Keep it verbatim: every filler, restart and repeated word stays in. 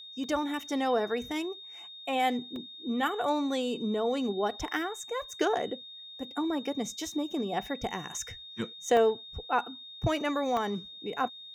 You don't have to know everything. And n- not only knowing what to ask, that's good, but oh my goodness, just making the effort to ask. Yep. So, uh, point number one, the